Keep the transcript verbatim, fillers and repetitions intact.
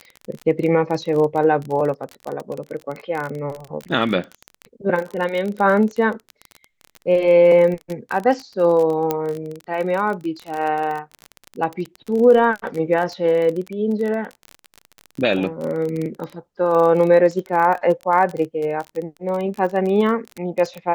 perché prima facevo pallavolo, ho fatto pallavolo per qualche anno Ah, beh. durante la mia infanzia e adesso mm, tra i miei hobby c'è la pittura, mi piace dipingere, Bello. ehm, ho fatto numerosi ca- eh, quadri che appendo in casa mia, mi piace